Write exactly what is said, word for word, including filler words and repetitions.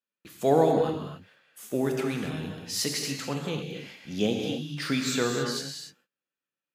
four oh one, four three nine, six oh two eight, Yankee Tree Service.